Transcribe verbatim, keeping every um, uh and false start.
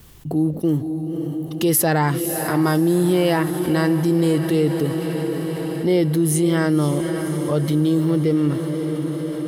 nke ukwuu kesara amamihe ya na ndị na-eto eto, na-eduzi ha n'ọdịnihu dị mma.